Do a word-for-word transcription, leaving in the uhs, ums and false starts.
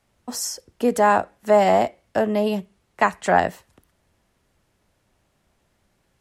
aros gyda fe yn ei gartref.